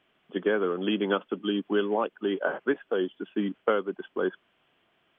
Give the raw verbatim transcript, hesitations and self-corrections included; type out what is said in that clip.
together and leading us to believe we're likely at this stage to see further displacement.